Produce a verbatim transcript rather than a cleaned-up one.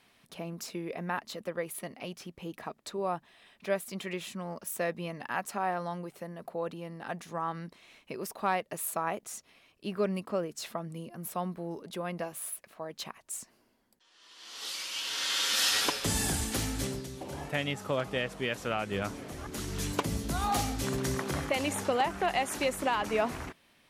came to a match at the recent A T P Cup Tour, dressed in traditional Serbian attire along with an accordion, a drum. It was quite a sight. Igor Nikolic from the ensemble joined us for a chat. Tenisko leto S B S radio. Tenisko leto S B S radio.